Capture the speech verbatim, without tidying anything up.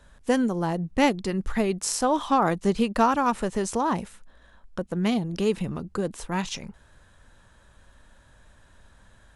Then the lad begged and prayed so hard that he got off with his life, but the man gave him a good thrashing.